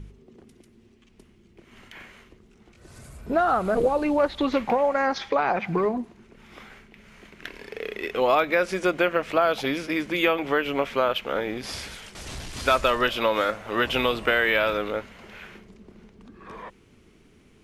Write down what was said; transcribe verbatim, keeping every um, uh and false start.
Nah, man, Wally West was a grown-ass Flash, bro. Well, I guess he's a different Flash. He's he's the young version of Flash, man. He's not the original, man. Original's Barry Allen, man.